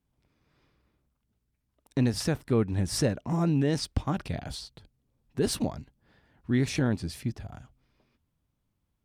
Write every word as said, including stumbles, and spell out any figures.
And as Seth Godin has said on this podcast, this one, reassurance is futile.